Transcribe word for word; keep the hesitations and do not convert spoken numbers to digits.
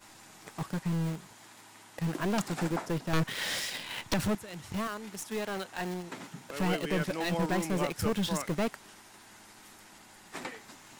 auch gar keinen, keinen Anlass dafür gibt, sich da davor zu entfernen, bist du ja dann ein, Ver- ein, ein vergleichsweise exotisches Gewächs.